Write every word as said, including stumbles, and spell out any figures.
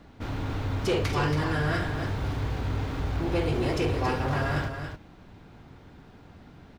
เจ็ดวันแล้วนะมึงเป็นอย่างเงี้ยเจ็ดวันแล้วนะ